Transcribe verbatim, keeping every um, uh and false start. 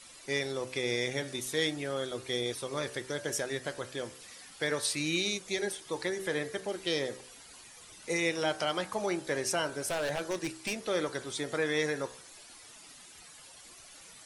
en lo que es el diseño, en lo que son los efectos especiales y esta cuestión. Pero sí tiene su toque diferente porque eh, la trama es como interesante, ¿sabes? Es algo distinto de lo que tú siempre ves, de lo